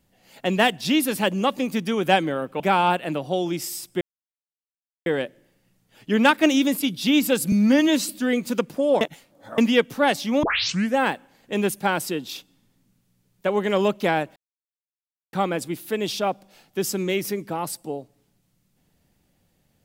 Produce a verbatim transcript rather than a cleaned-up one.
And that Jesus had nothing to do with that miracle. God and the Holy Spirit. You're not going to even see Jesus ministering to the poor and the oppressed. You won't see that in this passage that we're going to look at come as we finish up this amazing gospel.